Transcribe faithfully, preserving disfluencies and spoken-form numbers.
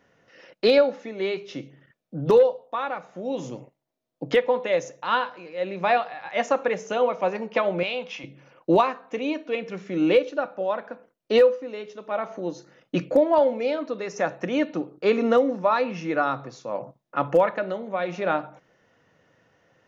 E o filete do parafuso, o que acontece? Ah, ele vai, essa pressão vai fazer com que aumente o atrito entre o filete da porca e o filete do parafuso. E com o aumento desse atrito, ele não vai girar, pessoal. A porca não vai girar.